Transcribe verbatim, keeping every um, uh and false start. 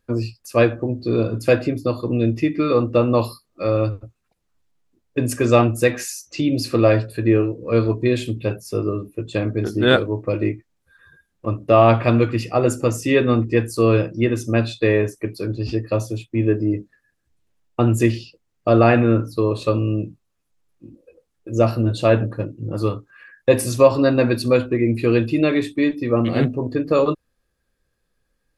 Also ich zwei Punkte, zwei Teams noch um den Titel und dann noch äh, insgesamt sechs Teams vielleicht für die europäischen Plätze, also für Champions League, Ja, Europa League. Und da kann wirklich alles passieren und jetzt so jedes Matchday, es gibt irgendwelche krasse Spiele, die an sich alleine so schon Sachen entscheiden könnten. Also letztes Wochenende haben wir zum Beispiel gegen Fiorentina gespielt, die waren einen mhm. Punkt hinter uns.